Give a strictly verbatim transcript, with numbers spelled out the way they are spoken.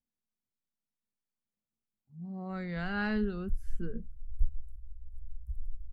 哦，原来如此。